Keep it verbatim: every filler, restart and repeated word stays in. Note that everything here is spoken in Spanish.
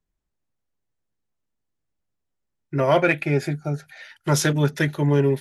No, pero es que decir cosas, no sé, pues estoy como en un